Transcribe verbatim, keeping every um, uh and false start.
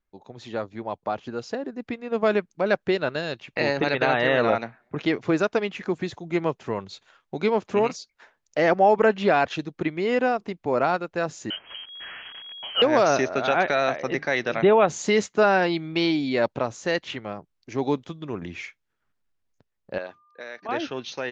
como você já viu uma parte da série, dependendo, vale, vale a pena, né? Tipo, É, vale a pena terminar terminar, ela. né? Porque foi exatamente o que eu fiz com Game of Thrones. O Game of Uhum. Thrones é uma obra de arte, do primeira temporada até a sexta. Deu É, a sexta já a, tá, a- tá decaída, né? deu a sexta e meia pra sétima, jogou tudo no lixo. É. É, que Mas deixou de sair